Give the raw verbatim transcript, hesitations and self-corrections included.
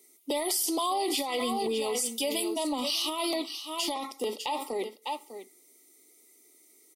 Their smaller driving wheels giving them a higher tractive effort.